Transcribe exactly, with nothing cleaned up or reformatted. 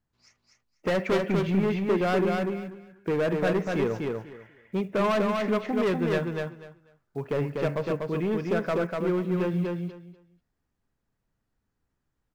sete, oito dias pegaram, pegaram e faleceram. Então a gente fica com medo, né? Porque a gente já passou por isso e acaba que hoje em dia a gente